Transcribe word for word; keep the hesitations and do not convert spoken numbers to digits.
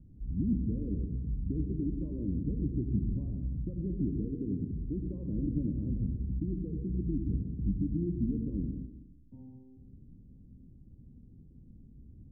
You say. Basic install only. Get restrictions apply. Subject to availability. Installed by independent contractor. See associate for details. Contiguous U S only.